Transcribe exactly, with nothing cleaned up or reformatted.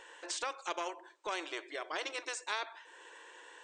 Let's talk about CoinLeaf. We are mining in this app.